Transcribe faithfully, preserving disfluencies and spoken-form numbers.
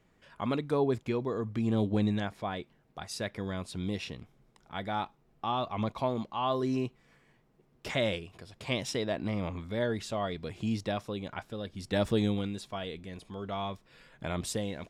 I'm going to go with Gilbert Urbina winning that fight by second round submission. I got, uh, I'm going to call him Ali K, because I can't say that name. I'm very sorry, but he's definitely, I feel like he's definitely going to win this fight against Muradov. And I'm saying, I'm